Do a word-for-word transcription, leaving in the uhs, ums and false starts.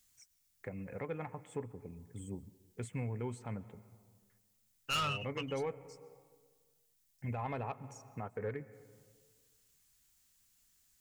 كان الراجل اللي انا حاطط صورته في ال- في الزوم اسمه لويس هامilton. اه الراجل خلاص. دوت ده عمل عقد مع فيراري